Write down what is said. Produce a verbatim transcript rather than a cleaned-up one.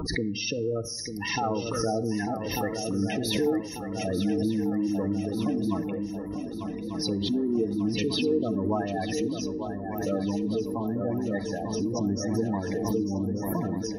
It's going to show us how crowding out affects the interest rate by using the market. So here we have the interest rate on the y-axis, the loans defined on the x-axis, and this is the market we want to find.